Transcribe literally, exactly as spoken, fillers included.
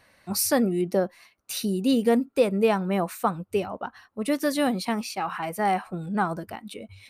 剩余的体力跟电量没有放掉吧。我觉得这就很像小孩在胡闹的感觉，